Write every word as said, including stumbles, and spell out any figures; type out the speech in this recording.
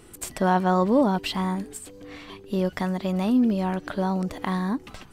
two available options. You can rename your cloned app